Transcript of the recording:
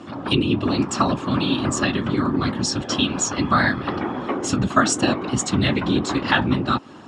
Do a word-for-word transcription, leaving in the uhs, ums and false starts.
enabling telephony inside of your Microsoft Teams environment. So the first step is to navigate to admin dot